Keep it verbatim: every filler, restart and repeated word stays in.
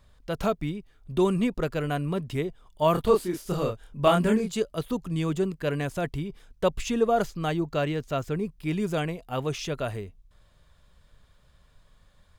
तथापि, दोन्ही प्रकरणांमध्ये ऑर्थोसिससह बांधणीचे अचूक नियोजन करण्यासाठी तपशीलवार स्नायू कार्य चाचणी केली जाणे आवश्यक आहे.